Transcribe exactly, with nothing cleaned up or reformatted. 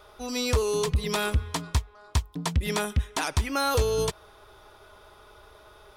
Umi oh Pima, Pima, ah Pima oh.